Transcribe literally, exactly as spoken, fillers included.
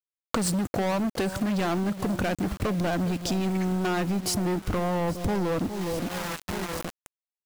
показником тих наявних конкретних проблем, які навіть не про полон.